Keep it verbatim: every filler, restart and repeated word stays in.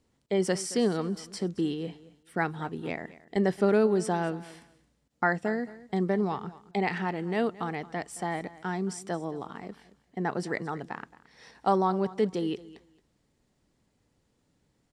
is assumed to be from Javier. And the photo was of Arthur and Benoit, and it had a note on it that said, "I'm still alive," and that was written on the back, along with the date